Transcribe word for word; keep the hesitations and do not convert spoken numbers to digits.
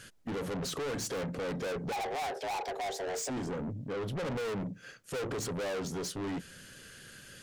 you know, from a scoring standpoint, that, that it was throughout the course of the season. You know, it's been a main focus of ours this week.